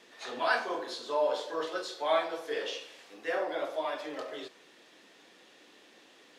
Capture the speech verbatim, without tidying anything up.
So my focus is always, first let's find the fish, and then we're going to fine tune our presentation.